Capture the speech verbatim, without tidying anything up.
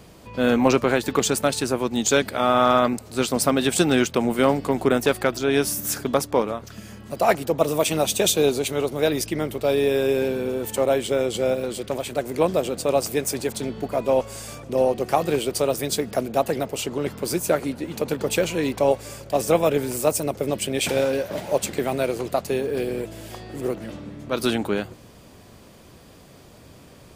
Może pojechać tylko szesnaście zawodniczek, a zresztą same dziewczyny już to mówią, konkurencja w kadrze jest chyba spora. No tak, i to bardzo właśnie nas cieszy. Żeśmy rozmawiali z Kimem tutaj wczoraj, że, że, że to właśnie tak wygląda, że coraz więcej dziewczyn puka do, do, do kadry, że coraz więcej kandydatek na poszczególnych pozycjach i, i to tylko cieszy i to ta zdrowa rywalizacja na pewno przyniesie oczekiwane rezultaty w grudniu. Bardzo dziękuję.